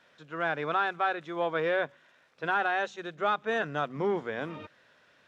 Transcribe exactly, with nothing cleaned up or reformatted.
Mister Durante, when I invited you over here, tonight I asked you to drop in, not move in.